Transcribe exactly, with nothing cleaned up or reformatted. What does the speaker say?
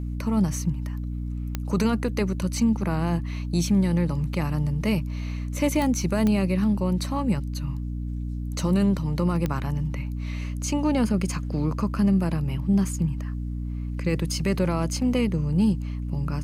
털어놨습니다. 고등학교 때부터 친구라 이십 년을 넘게 알았는데 세세한 집안 이야기를 한 건 처음이었죠. 저는 덤덤하게 말하는데 친구 녀석이 자꾸 울컥하는 바람에 혼났습니다. 그래도 집에 돌아와 침대에 누우니 뭔가